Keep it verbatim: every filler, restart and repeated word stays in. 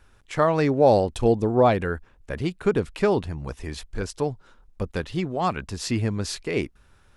Charlie Wall told the writer that he could have killed him with his pistol, but that he wanted to see him escape.